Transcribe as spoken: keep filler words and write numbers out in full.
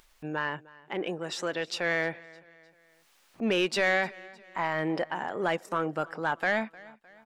I'm uh, an English literature major and a lifelong book lover.